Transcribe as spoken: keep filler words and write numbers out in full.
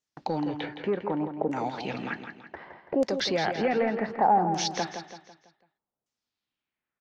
koonnut Kirkon ikkunaohjelman. Kiitoksia jälleen tästä aamusta.